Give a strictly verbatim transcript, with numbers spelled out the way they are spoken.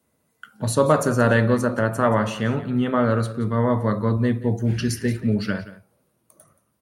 "Osoba Cezarego zatracała się i niemal rozpływała w łagodnej, powłóczystej chmurze."